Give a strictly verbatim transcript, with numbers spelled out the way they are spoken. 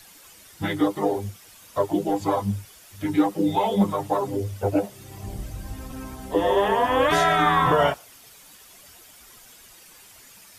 Megatron, aku bosan, jadi aku mau menamparmu. Apa? Oh.